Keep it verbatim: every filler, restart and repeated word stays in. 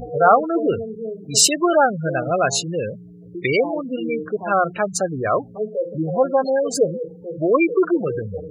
라운드는 이세브랑 होनाङालासिनो बे मन्दिरनि गोथार थानसालियाव लिंहरजानायाव जों बयबो गोमोदोंमोन।